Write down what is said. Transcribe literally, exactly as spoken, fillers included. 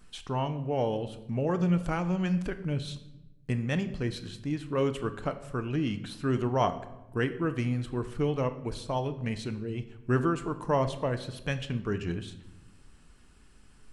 strong walls more than a fathom in thickness. In many places, these roads were cut for leagues through the rock. Great ravines were filled up with solid masonry. Rivers were crossed by suspension bridges.